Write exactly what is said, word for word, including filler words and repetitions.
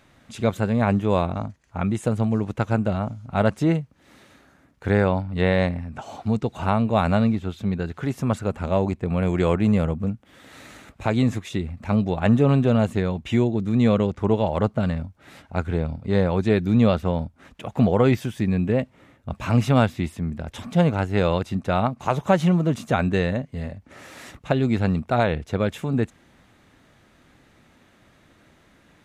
지갑 사정이 안 좋아. 안 비싼 선물로 부탁한다. 알았지? 그래요. 예, 너무 또 과한 거 안 하는 게 좋습니다. 크리스마스가 다가오기 때문에 우리 어린이 여러분. 박인숙 씨, 당부 안전운전하세요. 비 오고 눈이 얼어 도로가 얼었다네요. 아 그래요. 예, 어제 눈이 와서 조금 얼어 있을 수 있는데 방심할 수 있습니다. 천천히 가세요. 진짜 과속하시는 분들 진짜 안 돼. 예, 팔육이사 님 딸 제발 추운데